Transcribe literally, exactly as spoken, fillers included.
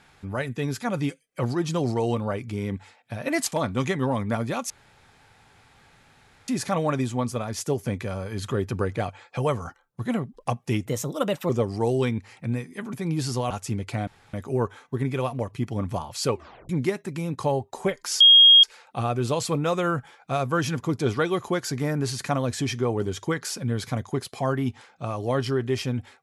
Writing things, kind of the original roll and write game. Uh, and it's fun. Don't get me wrong. Now, Yahtzee is kind of one of these ones that I still think uh, is great to break out. However, we're going to update this a little bit for the rolling, and the, everything uses a lot of Yahtzee mechanic, or we're going to get a lot more people involved. So you can get the game called Qwixx. Uh, there's also another uh, version of Qwixx. There's regular Qwixx. Again, this is kind of like Sushi Go, where there's Qwixx and there's kind of Qwixx Party, uh, larger edition,